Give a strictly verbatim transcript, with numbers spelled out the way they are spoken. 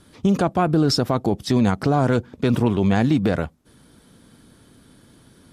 incapabilă să facă opțiunea clară pentru lumea liberă.